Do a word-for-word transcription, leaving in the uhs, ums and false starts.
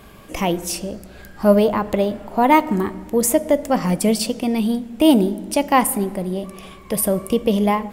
થાય છે. હવે આપણે ખોરાકમાં પોષક તત્વ હાજર છે કે નહીં તેની ચકાસણી કરીએ. તો સૌથી પહેલાં